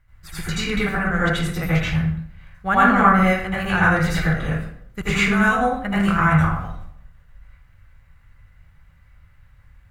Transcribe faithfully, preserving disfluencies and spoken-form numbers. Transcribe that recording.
with two different approaches to fiction, one normative and the other descriptive, the true novel and the I novel.